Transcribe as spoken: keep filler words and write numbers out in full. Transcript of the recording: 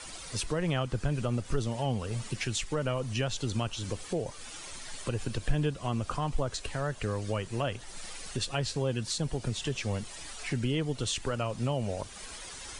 The spreading out depended on the prism only, it should spread out just as much as before. But if it depended on the complex character of white light, this isolated simple constituent should be able to spread out no more.